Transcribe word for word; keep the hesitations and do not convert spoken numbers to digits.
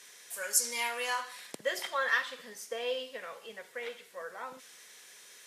frozen area. This one actually can stay, you know, in the fridge for long.